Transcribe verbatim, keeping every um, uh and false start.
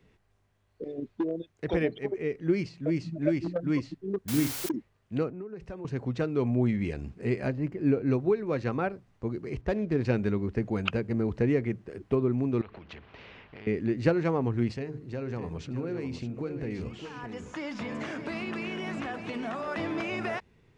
Eh, tiene Espere, eh, eh, Luis, Luis, Luis, Luis, Luis, no, no lo estamos escuchando muy bien. Eh, así que lo, lo vuelvo a llamar, porque es tan interesante lo que usted cuenta, que me gustaría que t- todo el mundo lo escuche. Eh, ya lo llamamos, Luis, ¿eh? Ya lo llamamos. nueve y cincuenta y dos.